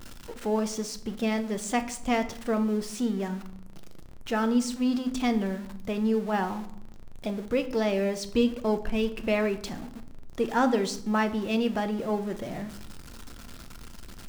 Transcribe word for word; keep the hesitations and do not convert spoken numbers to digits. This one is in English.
Voices began the sextet from Lucia. Johnny's reedy tenor they knew well, and the bricklayer's big opaque baritone. The others might be anybody over there.